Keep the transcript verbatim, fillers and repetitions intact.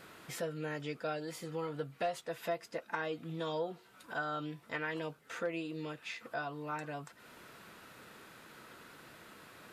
piece of magic. Uh, this is one of the best effects that I know, um, and I know pretty much a lot of